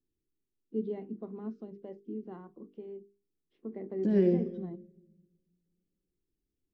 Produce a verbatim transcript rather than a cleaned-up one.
pedir informações, pesquisar, porque, tipo, eu quero fazer É, direito, né?